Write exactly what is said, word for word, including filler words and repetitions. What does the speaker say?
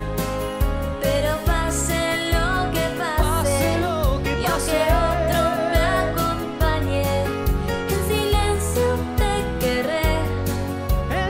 Pero pase lo que pase, pase lo que y pase, aunque otro me acompañe, en silencio te querré. En